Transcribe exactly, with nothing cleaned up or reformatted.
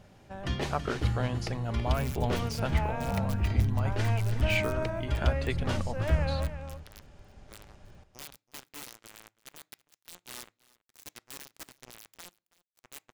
After experiencing a mind-blowing central orgy, Mike was sure he had taken an overdose.